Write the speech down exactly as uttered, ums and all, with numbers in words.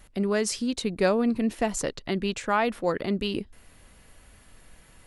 And was he to go and confess it, and be tried for it, and be